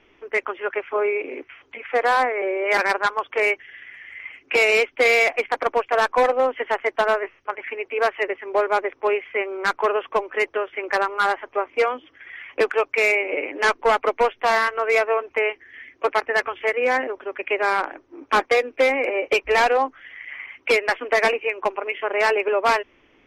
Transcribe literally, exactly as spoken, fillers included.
considero que foi frutífera e agardamos que que este esta proposta de acordo, se se aceptada de forma definitiva, se desenvolva despois en acordos concretos en cada unha das actuacións. Eu creo que na coa proposta no día de onte por parte da Consellería, eu creo que queda patente e, e claro que na Xunta de Galicia un compromiso real e global